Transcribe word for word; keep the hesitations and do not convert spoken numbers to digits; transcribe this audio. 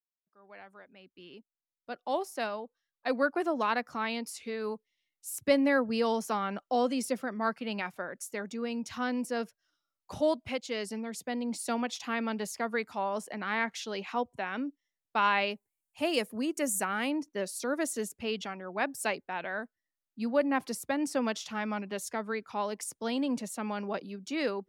or whatever it may be. But also, I work with a lot of clients who spin their wheels on all these different marketing efforts. They're doing tons of cold pitches and they're spending so much time on discovery calls. And I actually help them by, hey, if we designed the services page on your website better, you wouldn't have to spend so much time on a discovery call explaining to someone what you do.